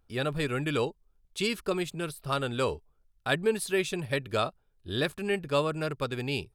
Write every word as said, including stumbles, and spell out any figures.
ఎనభై రెండులో chief commissioner స్థానంలో అడ్మినిస్ట్రేషన్ హెడ్ గా లెఫ్టినెంట్ గవర్నర్ పదవిని